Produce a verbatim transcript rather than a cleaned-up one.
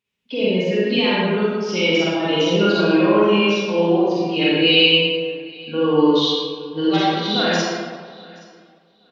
Que en este triángulo se desaparecen los aviones o se pierden los, los barcos, ¿tú sabes?